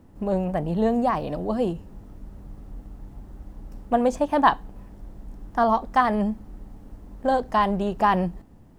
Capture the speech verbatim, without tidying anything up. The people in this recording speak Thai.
มึงแต่นี่เรื่องใหญ่นะเว้ยมันไม่ใช่แค่แบบทะเลาะกันเลิกกันดีกัน